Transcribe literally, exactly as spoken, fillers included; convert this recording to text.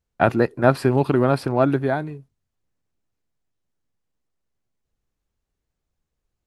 هتلاقي نفس المخرج ونفس المؤلف يعني.